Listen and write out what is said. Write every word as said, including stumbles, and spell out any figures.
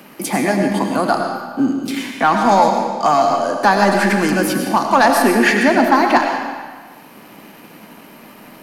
前任女朋友的，嗯，然后呃，大概就是这么一个情况。后来随着时间的发展，